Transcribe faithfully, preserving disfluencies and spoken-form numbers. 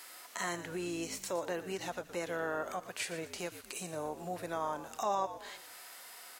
and we thought that we'd have a better opportunity of, you know, moving on up